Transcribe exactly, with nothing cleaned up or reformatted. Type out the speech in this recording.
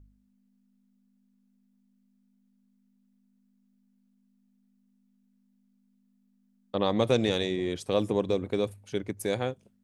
انا عامه يعني اشتغلت برضه قبل كده في شركه سياحه.